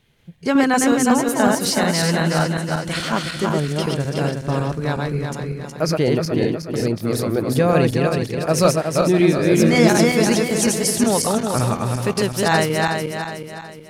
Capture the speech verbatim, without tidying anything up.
Jag menar, alltså, men någonstans så känner jag väl ändå att det hade varit kul att göra ett bara program. Alltså okej, jag är inte så, men gör inte det. Alltså, nu är det ju... Nej, jag är för små barn. För typ så här...